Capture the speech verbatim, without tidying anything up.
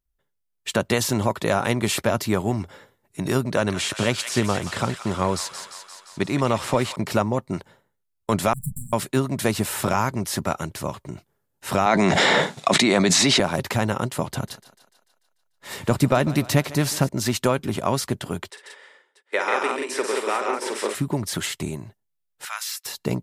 Stattdessen hockte er eingesperrt hier rum, in irgendeinem Sprechzimmer im Krankenhaus, mit immer noch feuchten Klamotten und wartete auf irgendwelche Fragen zu beantworten. Fragen, auf die er mit Sicherheit keine Antwort hat. Doch die beiden Detectives hatten sich deutlich ausgedrückt. Er habe ihm zur Befragung zur Verfügung zu stehen. Fast denkt